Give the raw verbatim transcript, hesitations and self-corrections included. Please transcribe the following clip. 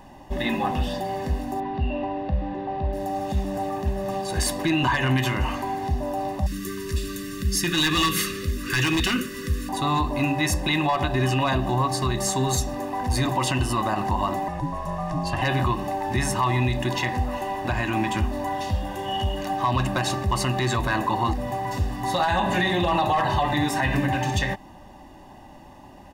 clean water. So I spin the hydrometer. See the level of hydrometer? So in this plain water there is no alcohol, so it shows zero percent of alcohol. So here we go. This is how you need to check the hydrometer. How much percentage of alcohol. So I hope today you learn about how to use hydrometer to check